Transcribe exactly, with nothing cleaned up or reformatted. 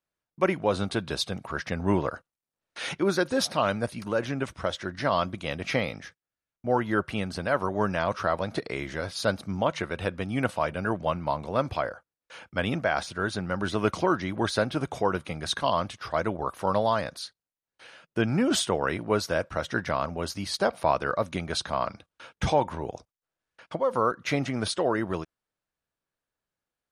but he wasn't a distant Christian ruler. It was at this time that the legend of Prester John began to change. More Europeans than ever were now traveling to Asia, since much of it had been unified under one Mongol empire. Many ambassadors and members of the clergy were sent to the court of Genghis Khan to try to work for an alliance. The new story was that Prester John was the stepfather of Genghis Khan, Togrul. However, changing the story really